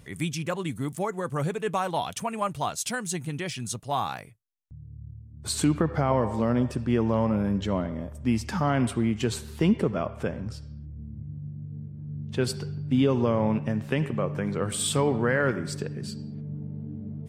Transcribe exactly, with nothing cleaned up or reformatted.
V G W Group, void where prohibited by law. twenty-one plus. Terms and conditions apply. The superpower of learning to be alone and enjoying it. These times where you just think about things. Just be alone and think about things are so rare these days.